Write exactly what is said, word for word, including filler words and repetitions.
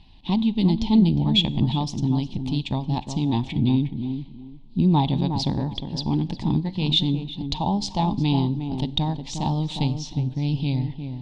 Had you been attending worship in Helstonleigh Cathedral that same afternoon, you might have observed, as one of the congregation, a tall, stout man with a dark, sallow face and gray hair.